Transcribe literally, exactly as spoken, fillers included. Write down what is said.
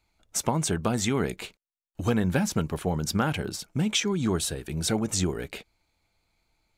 Sponsored by Zurich. When investment performance matters, make sure your savings are with Zurich.